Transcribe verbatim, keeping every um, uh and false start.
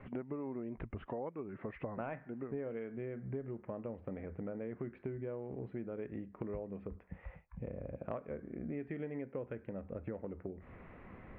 Det beror då inte på skador i första hand? Nej, det, beror... det gör det. det. Det beror på andra omständigheter. Men det är sjukstuga och, och så vidare i Colorado. Så att, eh, ja, det är tydligen inget bra tecken att, att jag håller på